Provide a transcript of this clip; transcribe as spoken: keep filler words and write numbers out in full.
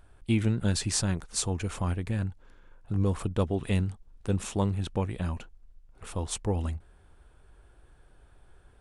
Even as he sank, the soldier fired again, and Milford doubled in, then flung his body out, and fell sprawling.